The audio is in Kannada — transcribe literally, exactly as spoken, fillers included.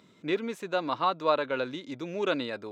ನಿರ್ಮಿಸಿದ ಮಹಾದ್ವಾರಗಳಲ್ಲಿ ಇದು ಮೂರನೆಯದು.